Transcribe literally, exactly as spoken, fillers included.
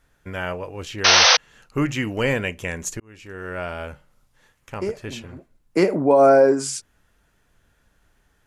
Now, what was your? Who'd you win against? Who was your uh, competition? It, it was